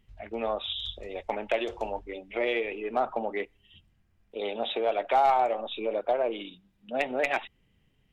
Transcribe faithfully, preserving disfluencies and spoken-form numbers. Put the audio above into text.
algunos eh, comentarios como que en redes y demás, como que eh, no se da la cara o no se dio la cara, y no es, no es así.